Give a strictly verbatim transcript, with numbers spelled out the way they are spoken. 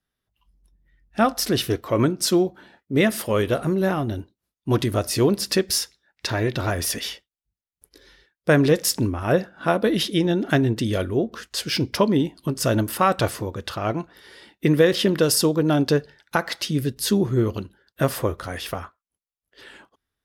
Herzlich willkommen zu Mehr Freude am Lernen. Motivationstipps Teil dreißig. Beim letzten Mal habe ich Ihnen einen Dialog zwischen Tommy und seinem Vater vorgetragen, in welchem das sogenannte aktive Zuhören erfolgreich war.